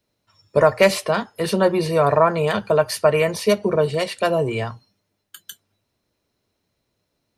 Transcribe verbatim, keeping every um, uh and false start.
Però aquesta és una visió errònia que l'experiència corregeix cada dia.